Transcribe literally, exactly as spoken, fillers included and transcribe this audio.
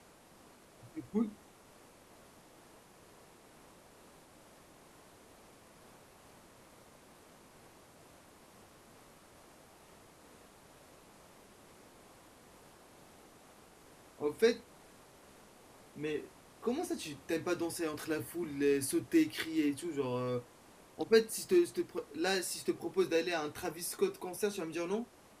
Mmh mh. En fait mais comment ça tu tu aimes pas danser entre la foule et sauter, crier et tout, genre, heu, en fait si je te je te pro là si je te propose d'aller à un Travis Scott concert, tu vas me dire non?